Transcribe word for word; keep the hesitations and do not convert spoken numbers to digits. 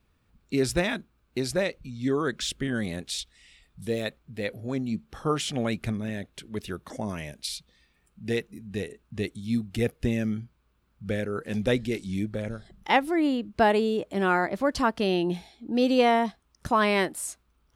Is that is that your experience that that when you personally connect with your clients, that that that you get them better and they get you better? Everybody in our, if we're talking media, clients,